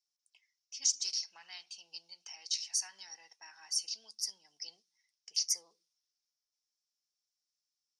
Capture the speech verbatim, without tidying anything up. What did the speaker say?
Тэр жил манай антийн гиндэн тайж хясааны оройд байгаа сэлэн үтсэн юмгийн гэлцэв.